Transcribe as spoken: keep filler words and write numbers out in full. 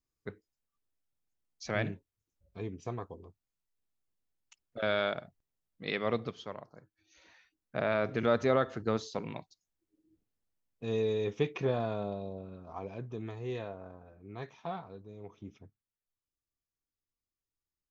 بت- امم سامعني؟ ايوه بسمعك والله. آه إيه، برد بسرعة طيب. آه دلوقتي ايه رأيك في جواز الصالونات؟ إيه فكرة، على قد ما هي ناجحة على قد ما هي مخيفة.